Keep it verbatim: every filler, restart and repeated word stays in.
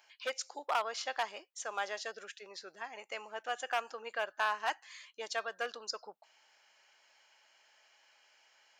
हेच खूप आवश्यक आहे समाजाच्या दृष्टीने सुद्धा आणि ते महत्वाचं काम तुम्ही करता आहात याच्याबद्दल तुमचं खूप